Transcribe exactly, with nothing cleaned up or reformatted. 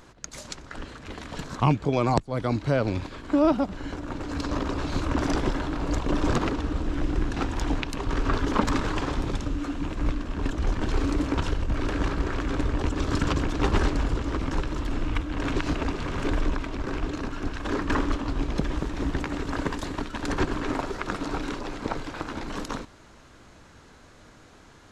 I'm pulling off like I'm pedaling.